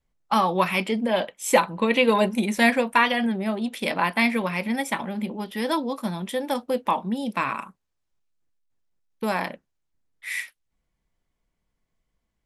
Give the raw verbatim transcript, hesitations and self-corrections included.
哦，我还真的想过这个问题，虽然说八竿子没有一撇吧，但是我还真的想过这个问题。我觉得我可能真的会保密吧。对。是